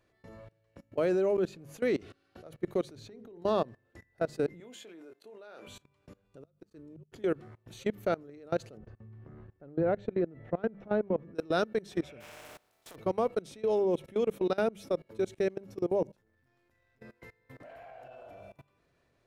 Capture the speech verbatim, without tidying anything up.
Why are they always in three? That's because the single mom has a, usually the two lambs, and that is a nuclear sheep family in Iceland. And we're actually in the prime time of the lambing season. So come up and see all those beautiful lambs that just came into the world.